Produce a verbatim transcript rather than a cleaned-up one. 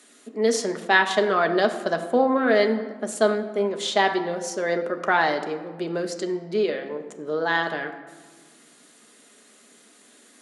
Neatness and fashion are enough for the former, and something of shabbiness or impropriety would be most endearing to the latter.